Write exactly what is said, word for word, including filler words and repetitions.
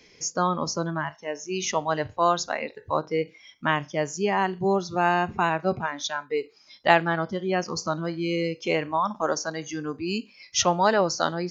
استان، استان مرکزی، شمال فارس و ارتفاعات مرکزی البرز و فردا پنجشنبه در مناطقی از استانهای کرمان، خراسان جنوبی، شمال استانهای